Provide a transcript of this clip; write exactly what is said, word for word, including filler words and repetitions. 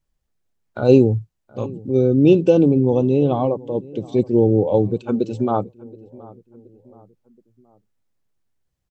ايوه. طب مين تاني من المغنيين العرب طب تفتكره او بتحب تسمع له؟